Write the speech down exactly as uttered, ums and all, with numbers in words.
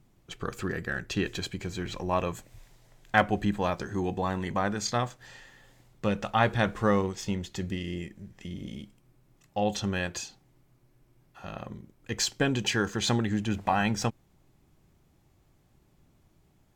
Pro three, I guarantee it, just because there's a lot of Apple people out there who will blindly buy this stuff. But the iPad Pro seems to be the ultimate um, expenditure for somebody who's just buying something.